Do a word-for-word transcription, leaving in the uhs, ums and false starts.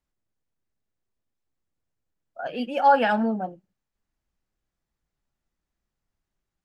الاي اي عموما.